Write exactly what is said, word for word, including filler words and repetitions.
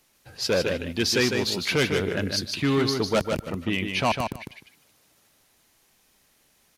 setting disables the trigger and secures the weapon from being charged.